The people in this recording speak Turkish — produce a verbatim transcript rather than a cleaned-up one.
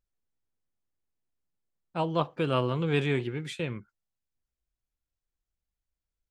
Allah belalarını veriyor gibi bir şey mi?